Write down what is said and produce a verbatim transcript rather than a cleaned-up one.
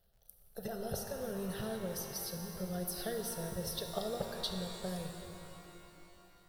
The Alaska Marine Highway System provides ferry service to all of Kachimok Bay.